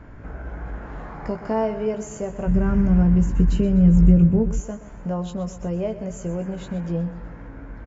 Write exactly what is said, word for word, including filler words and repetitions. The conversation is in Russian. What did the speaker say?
Какая версия программного обеспечения сбербокса должно стоять на сегодняшний день?